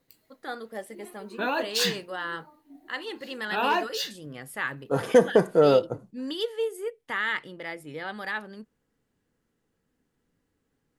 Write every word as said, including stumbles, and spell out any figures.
Lutando com essa questão de emprego, a, a minha prima, ela é meio doidinha, sabe? Ela veio me visitar em Brasília, ela morava no